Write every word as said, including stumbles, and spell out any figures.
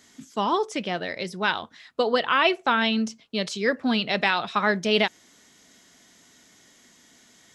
fall together as well. But what I find, you know, to your point about hard data,